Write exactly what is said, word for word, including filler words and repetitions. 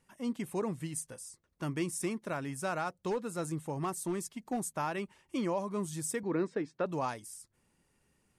em que foram vistas. Também centralizará todas as informações que constarem em órgãos de segurança estaduais.